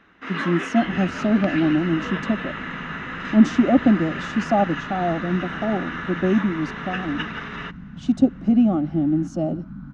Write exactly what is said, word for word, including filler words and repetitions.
and sent her servant woman, and she took it. When she opened it, she saw the child, and behold, the baby was crying. She took pity on him and said,